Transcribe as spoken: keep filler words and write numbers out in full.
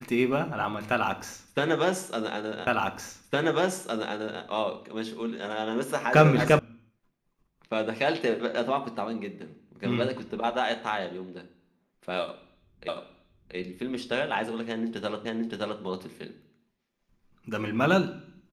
قلت ايه بقى؟ انا عملتها العكس. استنى بس انا عملتها انا العكس. استنى بس انا انا اه ماشي قول. انا انا لسه حاسس كمل كمل. بالاسم. فدخلت بقى- طبعا كنت تعبان جدا، وكان بدأ امم كنت بعد اقطع اليوم ده. ف الفيلم اشتغل. عايز اقول لك انا نمت ثلاث انا نمت ثلاث مرات في الفيلم. ده من الملل.